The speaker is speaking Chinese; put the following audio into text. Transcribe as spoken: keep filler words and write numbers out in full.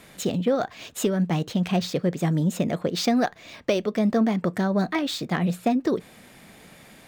减弱，气温白天开始会比较明显的回升了，北部跟东半部高温二十到二十三度。